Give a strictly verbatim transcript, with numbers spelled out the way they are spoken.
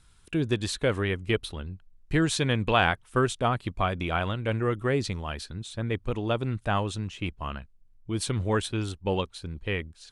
After the discovery of Gippsland, Pearson and Black first occupied the island under a grazing license, and they put eleven thousand sheep on it, with some horses, bullocks, and pigs.